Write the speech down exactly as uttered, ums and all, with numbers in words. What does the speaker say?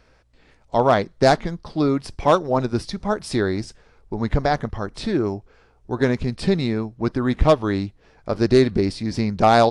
All right, that concludes part one of this two-part series. When we come back in part two, we're going to continue with the recovery of the database using dial